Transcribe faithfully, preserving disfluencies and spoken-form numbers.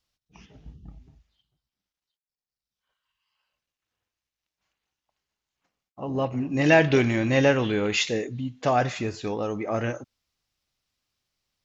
Allah neler dönüyor, neler oluyor işte bir tarif yazıyorlar o bir ara